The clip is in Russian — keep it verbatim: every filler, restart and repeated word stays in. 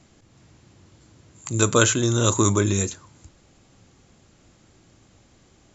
да пошли нахуй блядь